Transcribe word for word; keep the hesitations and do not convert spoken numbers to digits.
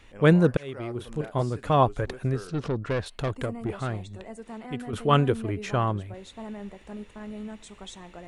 When the baby was put on the carpet and its little dress tucked up behind, it was wonderfully charming.